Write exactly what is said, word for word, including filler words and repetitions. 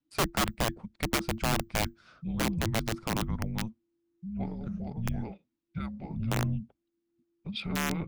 से करके खुद के पैसे जोड़ के मैं अपना बिजनेस खड़ा करूंगा। वाह वाह वाह, क्या बात है। अच्छा